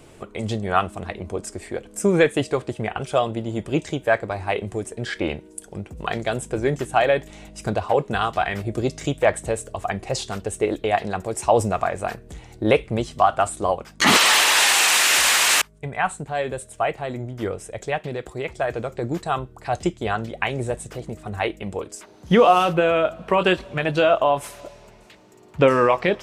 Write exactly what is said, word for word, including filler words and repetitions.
und Ingenieuren von Hi-Impulse geführt. Zusätzlich durfte ich mir anschauen, wie die Hybridtriebwerke bei Hi-Impulse entstehen. Und mein ganz persönliches Highlight, ich konnte hautnah bei einem Hybrid-Triebwerkstest auf einem Teststand des D L R in Lampoltshausen dabei sein. Leck mich, war das laut! Im ersten Teil des zweiteiligen Videos erklärt mir der Projektleiter Doktor Gautam Karthikeyan die eingesetzte Technik von Hi-Impulse. You are the project manager of the rocket.